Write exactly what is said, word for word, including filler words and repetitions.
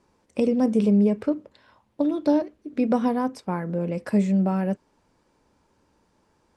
Elma dilimi yapıp onu da bir baharat var böyle kajun baharatı.